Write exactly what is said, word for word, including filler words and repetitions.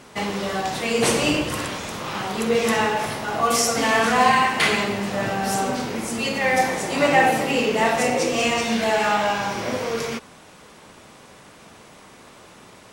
And uh, Tracy, uh, you will have uh, also Nara and uh, Peter. You will have three, David and uh,